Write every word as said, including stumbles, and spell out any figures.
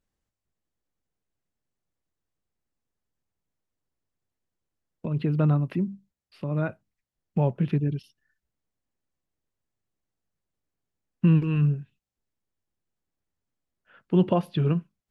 Son kez ben anlatayım. Sonra muhabbet ederiz. Hmm, Bunu pas diyorum.